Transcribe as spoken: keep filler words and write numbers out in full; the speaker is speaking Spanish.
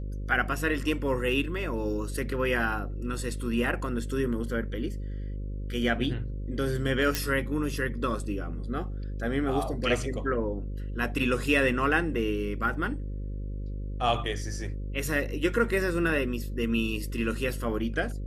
para pasar el tiempo, reírme, o sé que voy a, no sé, estudiar. Cuando estudio me gusta ver pelis que ya vi. Uh-huh. Entonces me veo Shrek uno y Shrek dos, digamos, ¿no? También me ah, gustan, por clásico. ejemplo, la trilogía de Nolan de Batman. Ah, ok, sí, sí. Esa, yo creo que esa es una de mis, de mis trilogías favoritas.